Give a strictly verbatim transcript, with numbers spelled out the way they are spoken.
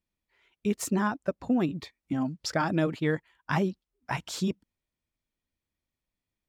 It's not the point. You know, Scott note here, I I keep